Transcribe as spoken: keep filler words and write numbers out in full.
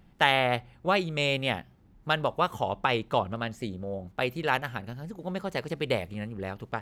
แต่ว่าอีเมย์เนี่ยมันบอกว่าขอไปก่อนประมาณสี่โมงไปที่ร้านอาหารข้างๆซึ่งกูก็ไม่เข้าใจก็จะไปแดกอย่างนั้นอยู่แล้วถูกปะ